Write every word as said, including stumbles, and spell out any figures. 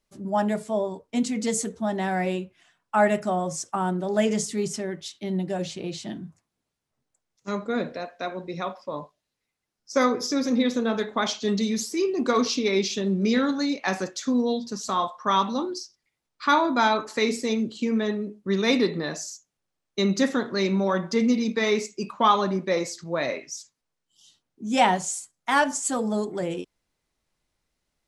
wonderful interdisciplinary articles on the latest research in negotiation. Oh, good. That, that will be helpful. So, Susan, here's another question. Do you see negotiation merely as a tool to solve problems? How about facing human relatedness in differently, more dignity-based, equality-based ways? Yes, absolutely.